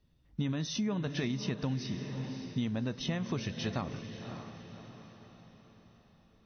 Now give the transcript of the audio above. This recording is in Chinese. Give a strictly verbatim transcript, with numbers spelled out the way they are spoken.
你们需用的这一切东西，你们的天父是知道的。